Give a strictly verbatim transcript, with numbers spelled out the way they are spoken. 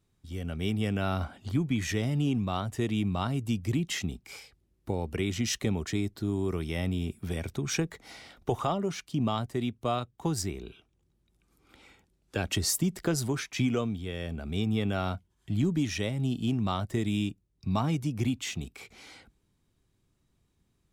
Je namenjena ljubi ženi in materi Majdi Gričnik, po brežiškem očetu rojeni Vertušek, po haloški materi pa Kozelj. Ta čestitka z voščilom je namenjena ljubi ženi in materi Majdi Gričnik,